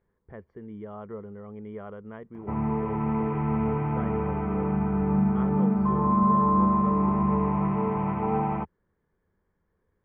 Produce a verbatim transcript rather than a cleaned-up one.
pets in the yard running around in the yard at night. We wanted those signposts, and also we wanted